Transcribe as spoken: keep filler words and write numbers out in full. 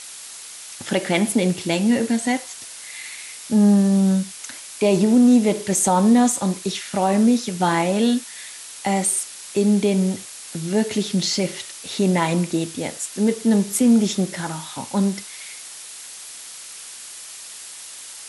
Frequenzen in Klänge übersetzt. Der Juni wird besonders und ich freue mich, weil es in den wirklichen Shift hineingeht jetzt mit einem ziemlichen Karacho. Und